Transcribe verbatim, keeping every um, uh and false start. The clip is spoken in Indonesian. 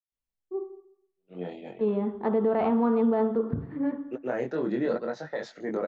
Iya iya iya. Iya, ada Doraemon yang bantu. Nah itu, jadi rasa kayak seperti Doraemon